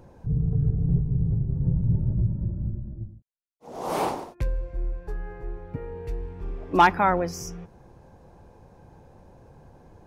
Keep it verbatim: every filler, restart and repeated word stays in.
My car was